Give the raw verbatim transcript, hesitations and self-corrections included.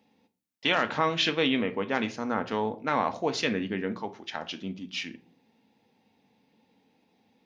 迪尔康是位于美国亚利桑那州纳瓦霍县的一个人口普查指定地区。